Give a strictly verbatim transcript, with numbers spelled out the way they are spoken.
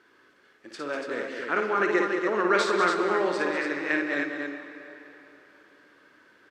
Until that day. I don't want to get, I don't want to rest on my laurels and, and, and, and, and